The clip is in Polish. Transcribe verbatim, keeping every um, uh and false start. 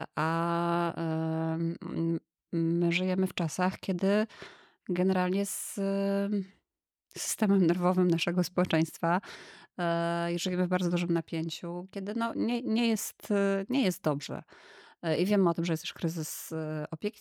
a my żyjemy w czasach, kiedy generalnie z systemem nerwowym naszego społeczeństwa żyjemy w bardzo dużym napięciu, kiedy no nie, nie, jest, nie jest dobrze. I wiemy o tym, że jest też kryzys opieki